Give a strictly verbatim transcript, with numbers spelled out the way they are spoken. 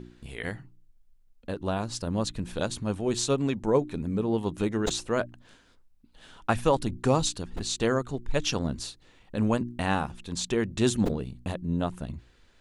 Here? At last, I must confess, my voice suddenly broke in the middle of a vigorous threat. I felt a gust of hysterical petulance and went aft and stared dismally at nothing.